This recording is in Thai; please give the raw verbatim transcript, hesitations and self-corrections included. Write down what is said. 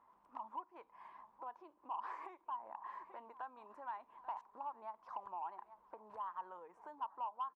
หมอพูดผิดตัวที่หมอให้ไปอ่ะเป็นวิตามินใช่ไหมแต่รอบนี้ของหมอเนี่ยเป็นยาเลยซึ่งรับรองว่า